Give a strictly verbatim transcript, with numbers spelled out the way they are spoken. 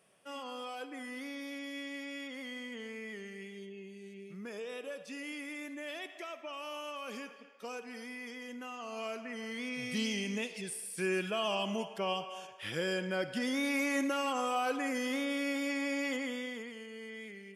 अली मेरे जीने का वाहिद करीना अली, दीन इस्लाम का है नगीना अली।